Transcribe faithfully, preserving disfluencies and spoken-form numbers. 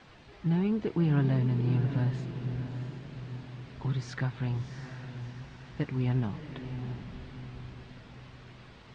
Knowing that we are alone in the universe, or discovering that we are not.